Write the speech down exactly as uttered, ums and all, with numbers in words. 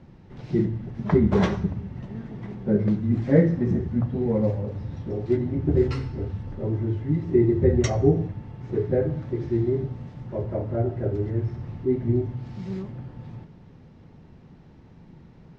qui est pays d'Est. Enfin, je dis Est, mais c'est plutôt, alors, si on délimite très vite là où je suis, c'est les Pennes Mirabeau, c'est Thème, Aix-les-Mines, Port-Campagne, Cabriès, Église.